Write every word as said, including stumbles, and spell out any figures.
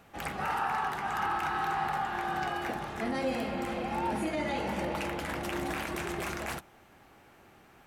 ななレーン、早稲田大学。